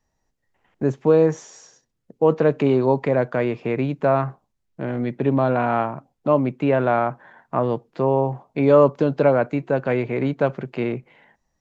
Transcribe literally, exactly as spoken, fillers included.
Después, otra que llegó que era callejerita. eh, mi prima la, no, mi tía la adoptó. Y yo adopté otra gatita callejerita porque